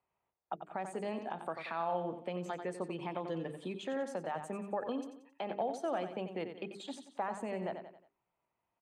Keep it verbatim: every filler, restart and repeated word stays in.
a precedent uh, for how things like this will be handled in the future. So that's important. And also, I think that it's just fascinating that